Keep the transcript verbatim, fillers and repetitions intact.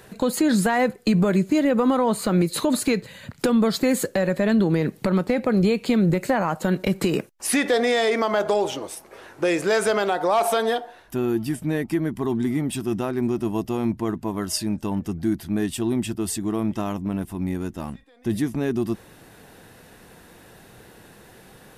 Kosir Zaev i bëri thirrje vëmërosë Mickovskit të mbështesë referendumin. Për më tepër ndjekim deklaratën e tij. Site nije imame должност da izlezeme na glasanje. Të gjithë ne kemi për obligim që të dalim dhe të votojmë për pavarësinë tonë të dytë, me qëllim që të sigurojmë të ardhmen e fëmijëve tanë. Të gjithë ne do të